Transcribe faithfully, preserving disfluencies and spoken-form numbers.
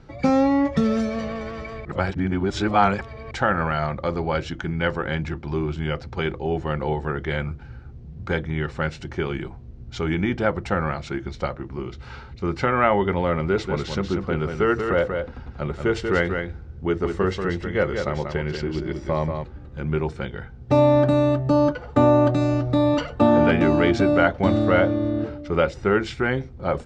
If I need to sit on it, turn around. Otherwise, you can never end your blues, and you have to play it over and over again, begging your friends to kill you. So you need to have a turnaround so you can stop your blues. So the turnaround we're going to learn on this, this one is simply, simply playing the third, third fret on the fifth string, string with the with first the string together, together simultaneously with your thumb, thumb and middle finger. And then you raise it back one fret. So that's third string, uh,